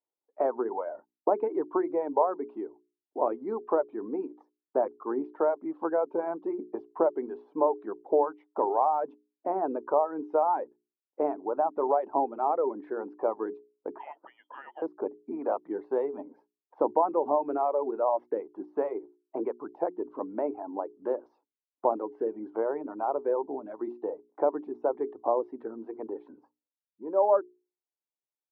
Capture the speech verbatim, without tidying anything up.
Everywhere, like at your pregame barbecue. While you prep your meats, that grease trap you forgot to empty is prepping to smoke your porch, garage, and the car inside. And without the right home and auto insurance coverage, the this could eat up your savings. So bundle home and auto with Allstate to save and get protected from mayhem like this. Bundled savings vary and are not available in every state. Coverage is subject to policy terms and conditions. You know our